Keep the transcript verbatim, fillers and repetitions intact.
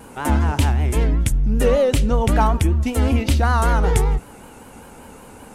There's no computation